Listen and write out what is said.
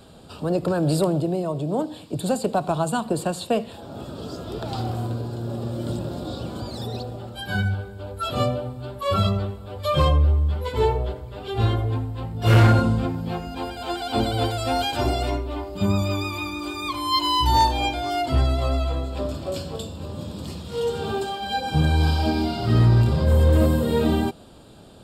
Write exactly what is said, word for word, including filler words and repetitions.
On est quand même, disons, une des meilleures du monde, et tout ça, c'est pas par hasard que ça se fait.